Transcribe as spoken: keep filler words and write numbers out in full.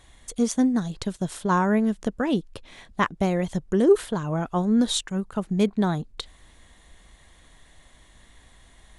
is the night of the flowering of the brake, that beareth a blue flower on the stroke of midnight.